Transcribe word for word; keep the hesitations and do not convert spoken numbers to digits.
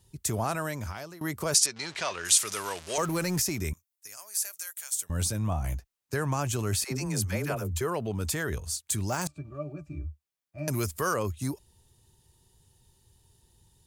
to honoring highly requested new colors for their award-winning seating, they always have their customers in mind. Their modular seating is made out of durable materials to last and grow with you. And with Burrow, you